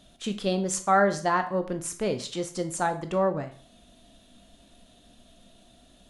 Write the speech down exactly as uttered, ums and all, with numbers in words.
She came as far as that open space just inside the doorway.